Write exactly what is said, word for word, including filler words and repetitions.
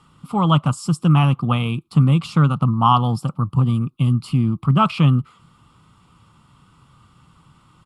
for like a systematic way to make sure that the models that we're putting into production